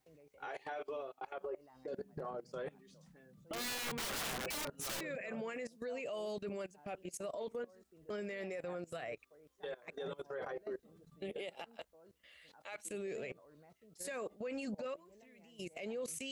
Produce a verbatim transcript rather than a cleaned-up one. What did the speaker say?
I have uh, I have like seven dogs, so I understand. Oh my god, I have two, and one is really old and one's a puppy. So the old one's still in there, and the other one's like, yeah, the other one's very hyper. Yeah, absolutely. So when you go through these, and you'll see